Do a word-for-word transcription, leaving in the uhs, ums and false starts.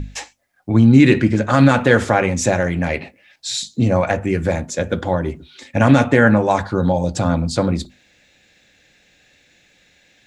We need it because I'm not there Friday and Saturday night, you know, at the event, at the party. And I'm not there in the locker room all the time when somebody's